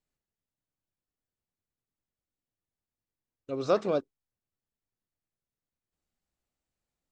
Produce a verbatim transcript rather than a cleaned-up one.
ده بالظبط.